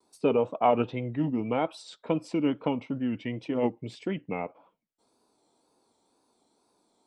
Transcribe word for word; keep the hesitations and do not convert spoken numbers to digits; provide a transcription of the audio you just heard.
Instead of auditing Google Maps, consider contributing to OpenStreetMap.